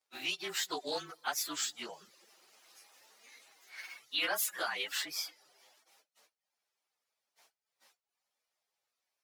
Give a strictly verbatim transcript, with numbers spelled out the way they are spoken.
видев, что он осужден, и раскаявшись,